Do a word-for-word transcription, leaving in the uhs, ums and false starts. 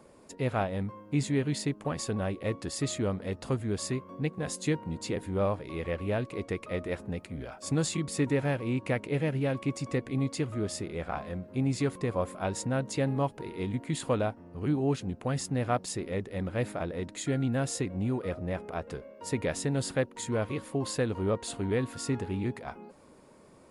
R A M, esuerc point sonai ed te sesuum ed trevuose, nek nastiup nutievuor et ererialk etek ed ertnek ua. Snosub sederer e kak ererialk etitep inutirvuose R A M, iniziofterof al snad tian morp et lucus rola, ru oj nu point snerap se ed mref al ed xuamina se nio er nerp ate, sega senosrep xuarir fo sel ruops ruelf sedriuk a.